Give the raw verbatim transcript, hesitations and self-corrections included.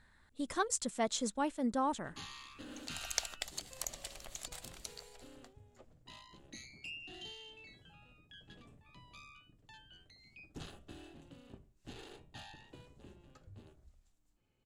He comes to fetch his wife and daughter.